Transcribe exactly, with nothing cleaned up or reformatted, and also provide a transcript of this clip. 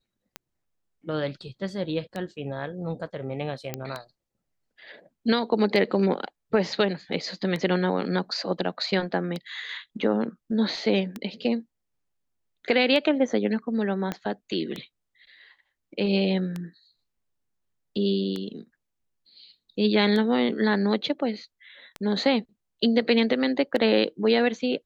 Lo del chiste sería es que al final nunca terminen haciendo nada. No, como te, como, pues bueno, eso también será una, bu- una ox- otra opción también. Yo no sé, es que creería que el desayuno es como lo más factible. Em, y, y ya en la, ma- la noche, pues, no sé, independientemente, cre- voy a ver si